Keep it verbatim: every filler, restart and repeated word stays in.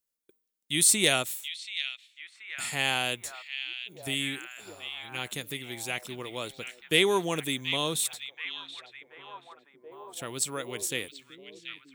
U C F had the, uh, now I can't think of exactly what it was, but they were one of the most, sorry, what's the right way to say it?